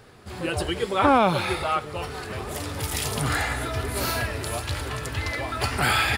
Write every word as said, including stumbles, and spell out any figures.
Wieder zurückgebracht ah. und gesagt, komm.